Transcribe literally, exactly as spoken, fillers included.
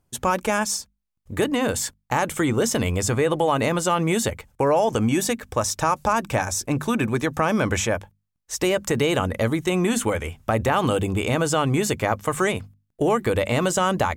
podcasts? Good news. Ad-free listening is available on Amazon Music for all the music plus top podcasts included with your Prime membership. Stay up to date on everything newsworthy by downloading the Amazon Music app for free or go to amazon dot